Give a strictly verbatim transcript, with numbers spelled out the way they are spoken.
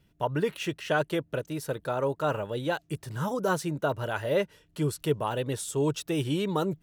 public शिक्षा के प्रति सरकारों का रवैया इतना उदासीनता भरा है कि उसके बारे में सोचते ही मन